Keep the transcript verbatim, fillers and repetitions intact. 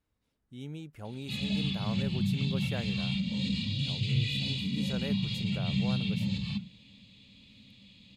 이미 병이 생긴 다음에 고치는 것이 아니라 병이 생기기 전에 고친다고 하는 것입니다.